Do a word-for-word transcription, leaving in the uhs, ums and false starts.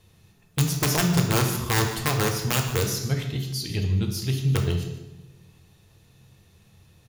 Insbesondere Frau Torres Marques möchte ich zu ihrem nützlichen Bericht